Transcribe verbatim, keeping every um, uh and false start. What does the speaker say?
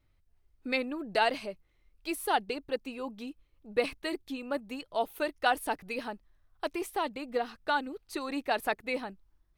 ਮੈਨੂੰ ਡਰ ਹੈ ਕੀ ਸਾਡੇ ਪ੍ਰਤੀਯੋਗੀ ਬਿਹਤਰ ਕੀਮਤ ਦੀ ਔਫ਼ਰ ਕਰ ਸਕਦੇ ਹਨ ਅਤੇ ਸਾਡੇ ਗ੍ਰਾਹਕਾਂ ਨੂੰ ਚੋਰੀ ਕਰ ਸਕਦੇ ਹਨ।